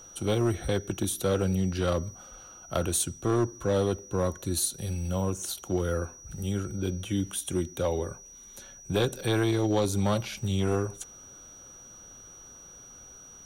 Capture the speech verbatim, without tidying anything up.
Very happy to start a new job at a superb private practice in North Square, near the Duke Street Tower. That area was much nearer